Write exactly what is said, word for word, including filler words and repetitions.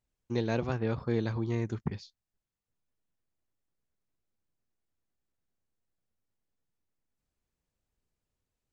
Tiene larvas debajo de las uñas de tus pies.